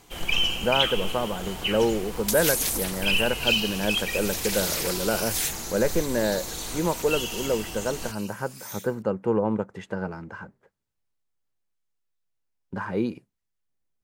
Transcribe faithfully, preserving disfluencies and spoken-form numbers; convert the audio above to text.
ده هتبقى صعبة عليك، لو خُد بالك يعني أنا مش عارف حد من عيلتك قال لك كده والّا لأ، ولكن آه، في مقولة بتقول لو اشتغلت عند حد هتفضل طول عمرك تشتغل عند حد، ده حقيقي.